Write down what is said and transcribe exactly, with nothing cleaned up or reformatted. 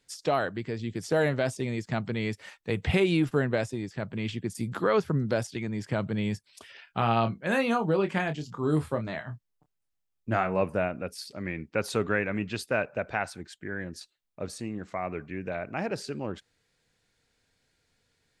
start, because you could start investing in these companies. They'd pay you for investing in these companies. You could see growth from investing in these companies. Um, and then, you know, really kind of just grew from there. No, I love that. That's, I mean, that's so great. I mean, just that, that passive experience of seeing your father do that. And I had a similar experience.